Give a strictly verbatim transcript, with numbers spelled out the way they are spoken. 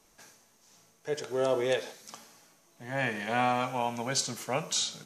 Patrick, where are we at? Okay, uh, well, on the Western Front,